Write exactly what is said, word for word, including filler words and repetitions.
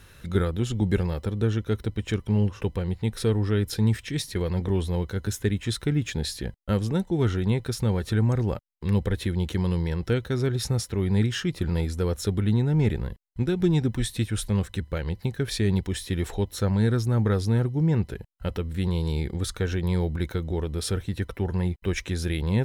градус губернатор даже как-то подчеркнул, что памятник сооружается не в честь Ивана Грозного как исторической личности, а в знак уважения к основателям Орла. Но противники монумента оказались настроены решительно и сдаваться были не намерены. Дабы не допустить установки памятника, все они пустили в ход самые разнообразные аргументы, от обвинений в искажении облика города с архитектурной точки зрения